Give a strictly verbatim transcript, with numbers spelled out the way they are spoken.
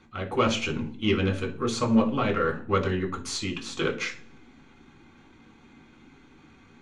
I question, even if it were somewhat lighter, whether you could see to stitch.